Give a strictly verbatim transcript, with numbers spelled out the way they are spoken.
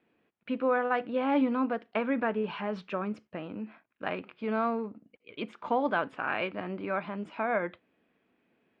people were like, yeah, you know, but everybody has joint pain. Like, you know, it's cold outside and your hands hurt.